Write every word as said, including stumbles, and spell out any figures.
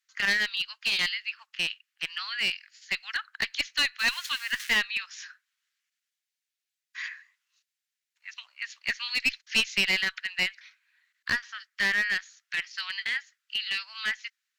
buscar al amigo que ya les dijo que, que no, de seguro, aquí estoy, podemos volver a ser amigos. Es, es, es muy difícil el aprender a soltar a las personas y luego más